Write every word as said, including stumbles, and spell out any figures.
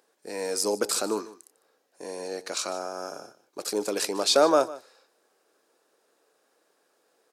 אזור בית חנון. ככה מתחילים את הלחימה שמה.